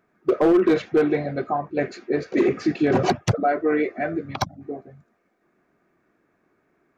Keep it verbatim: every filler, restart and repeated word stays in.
The oldest building in the complex is the Executive, the Library and the Museum building.